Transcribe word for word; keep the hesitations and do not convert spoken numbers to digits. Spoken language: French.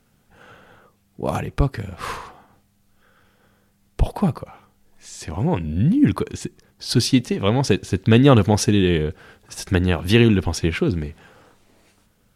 Wow, à l'époque, euh, pff, pourquoi quoi ? C'est vraiment nul quoi. C'est, société, vraiment cette, cette manière de penser les, cette manière virile de penser les choses, mais